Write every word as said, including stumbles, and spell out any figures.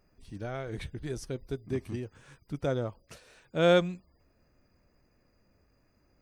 qu'il a, et que je lui laisserai peut-être décrire tout à l'heure. Euh,